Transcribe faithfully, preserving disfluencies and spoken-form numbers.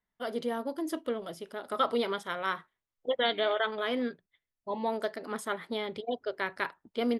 Kak, jadi aku kan sebel nggak sih Kak? Kakak punya masalah. Terus ada orang lain ngomong ke ke- masalahnya dia ke kakak. Dia minta